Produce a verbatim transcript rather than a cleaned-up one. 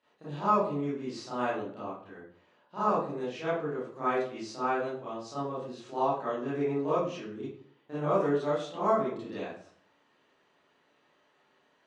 And how can you be silent, Doctor? How can the shepherd of Christ be silent while some of his flock are living in luxury and others are starving to death?